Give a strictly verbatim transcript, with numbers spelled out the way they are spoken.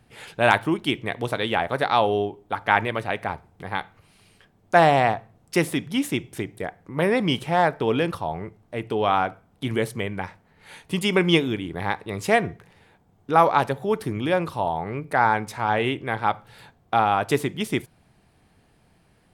หลายๆธุรกิจเนี่ยบริษัทใหญ่ๆก็จะเอาหลักการนี้มาใช้กันนะฮะแต่เจ็ดสิบ ยี่สิบ สิบเนี่ยไม่ได้มีแค่ตัวเรื่องของไอ้ตัว investment นะจริงๆมันมีอย่างอื่นอีกนะฮะอย่างเช่นเราอาจจะพูดถึงเรื่องของการใช้นะครับเอ่อเจ็ดสิบ ยี่สิบ